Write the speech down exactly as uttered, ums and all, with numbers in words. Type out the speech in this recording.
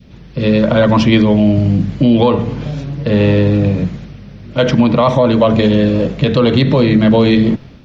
eh, haya conseguido un, un gol. Eh, ha hecho un buen trabajo, al igual que, que todo el equipo, y me voy